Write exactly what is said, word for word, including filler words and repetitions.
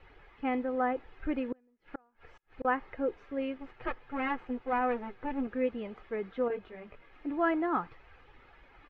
Candlelight, pretty women's frocks, black coat sleeves, cut grass and flowers are good ingredients for a joy drink, and why not?